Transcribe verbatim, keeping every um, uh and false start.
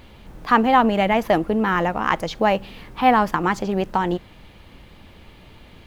ทำให้เรามีรายได้เสริมขึ้นมาแล้วก็อาจจะช่วยให้เราสามารถใช้ชีวิตตอนนี้